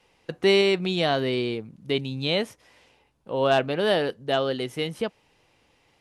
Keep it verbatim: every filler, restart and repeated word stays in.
parte mía de, de niñez, o al menos de, de adolescencia,